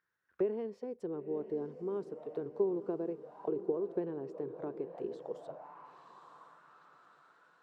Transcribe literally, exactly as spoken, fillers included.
Perheen seitsemänvuotiaan maastotytön koulukaveri oli kuollut venäläisten rakettiiskussa.